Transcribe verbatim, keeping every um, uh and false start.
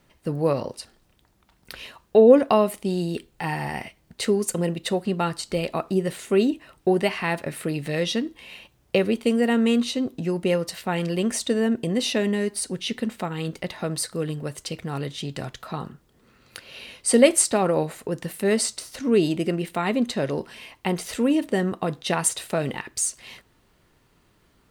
the world. All of the uh, tools I'm going to be talking about today are either free or they have a free version. Everything that I mentioned, you'll be able to find links to them in the show notes, which you can find at homeschooling with technology dot com. So let's start off with the first three. There are going to be five in total, and three of them are just phone apps.